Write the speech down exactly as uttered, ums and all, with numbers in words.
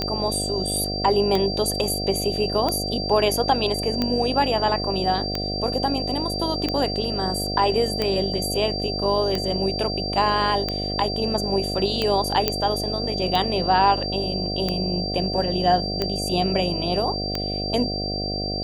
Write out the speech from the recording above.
como sus alimentos específicos, y por eso también es que es muy variada la comida, porque también tenemos todo tipo de climas. Hay desde el desértico, desde muy tropical, hay climas muy fríos, hay estados en donde llega a nevar en, en temporalidad de diciembre, enero. En,